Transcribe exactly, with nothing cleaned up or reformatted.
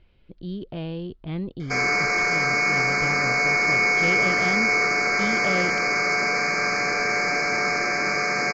E A N E. That's right. J A N E A